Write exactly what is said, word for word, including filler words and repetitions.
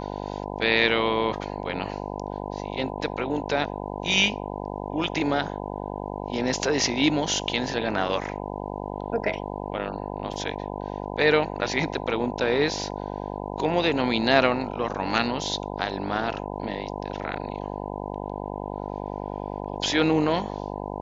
Pero bueno, siguiente pregunta y última, y en esta decidimos quién es el ganador. Ok. Bueno, no sé, pero la siguiente pregunta es: ¿cómo denominaron los romanos al mar Mediterráneo? Opción uno,